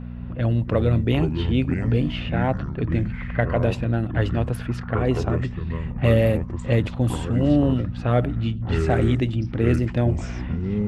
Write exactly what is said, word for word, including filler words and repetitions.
É um programa bem antigo, bem chato. Eu tenho que ficar cadastrando as notas fiscais, sabe? É, é de consumo, sabe? De, de saída de empresa. Então,